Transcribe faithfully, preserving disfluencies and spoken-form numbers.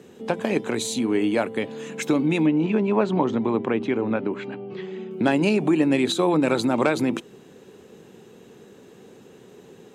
Такая красивая и яркая, что мимо нее невозможно было пройти равнодушно. На ней были нарисованы разнообразные птицы.